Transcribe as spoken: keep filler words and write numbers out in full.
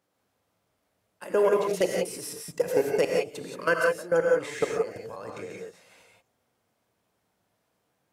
I don't want to just say it's a definite thing. To be honest, I'm not really sure what anthropology is.